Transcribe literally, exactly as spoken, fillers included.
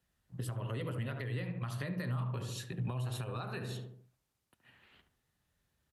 Pensamos, oye, pues mira qué bien, más gente, ¿no? Pues vamos a saludarles.